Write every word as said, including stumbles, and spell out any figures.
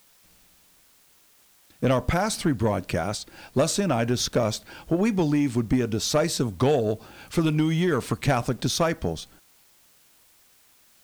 In our past three broadcasts, Leslie and I discussed what we believe would be a decisive goal for the new year for Catholic disciples.